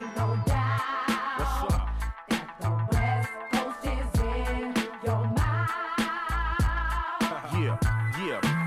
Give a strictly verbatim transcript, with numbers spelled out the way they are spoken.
No doubt. What's up? That the West Coast is in your mouth. Yeah, yeah.